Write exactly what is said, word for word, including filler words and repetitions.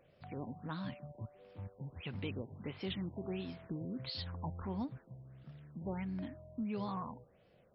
your life. The biggest decision today is big or cool, then you are